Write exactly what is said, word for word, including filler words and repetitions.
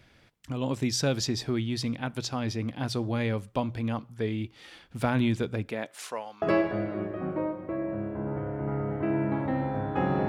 a lot of these services who are using advertising as a way of bumping up the value that they get from